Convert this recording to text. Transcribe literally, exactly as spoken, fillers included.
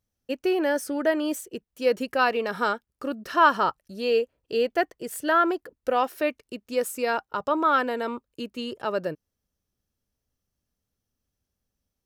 एतेन सूडनीस् इत्यधिकारिणः क्रुद्धाः, ये एतत् इस्लामिक् प्रोफेट् इत्यस्य अपमाननम् इति अवदन्।